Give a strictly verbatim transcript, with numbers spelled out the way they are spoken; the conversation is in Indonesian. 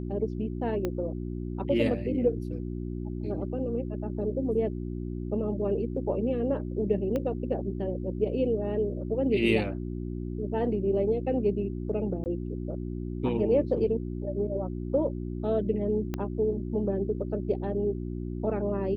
harus bisa gitu loh. Aku Iya sempat iya, bimbang betul. karena apa namanya, atasanku melihat kemampuan itu, kok ini anak udah ini tapi nggak bisa ngerjain kan. Aku kan jadi nggak, Iya, kan dinilainya kan jadi kurang baik gitu. Akhirnya betul betul. seiring berjalannya waktu, eh, dengan aku membantu pekerjaan orang lain